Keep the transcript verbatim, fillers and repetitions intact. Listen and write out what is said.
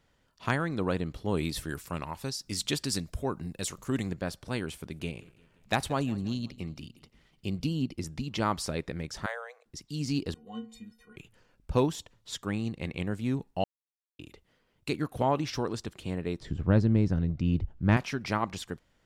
Hiring the right employees for your front office is just as important as recruiting the best players for the game. That's why you need Indeed. Indeed is the job site that makes hiring as easy as one, two, three. Post, screen, and interview all on Indeed. Get your quality shortlist of candidates whose resumes on Indeed match your job description